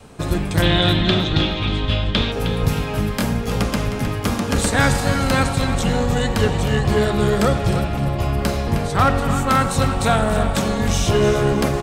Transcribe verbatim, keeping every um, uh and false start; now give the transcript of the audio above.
The candles this has to last until we get together again. It's hard to find some time to share.